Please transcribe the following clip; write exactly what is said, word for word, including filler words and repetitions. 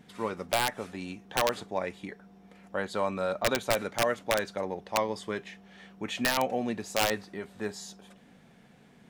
It's really the back of the power supply here. Right, so on the other side of the power supply, it's got a little toggle switch, which now only decides if this